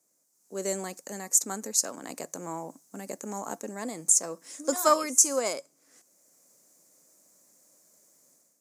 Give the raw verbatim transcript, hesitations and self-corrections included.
within like the next month or so when I get them all when I get them all up and running. So look nice. forward to it.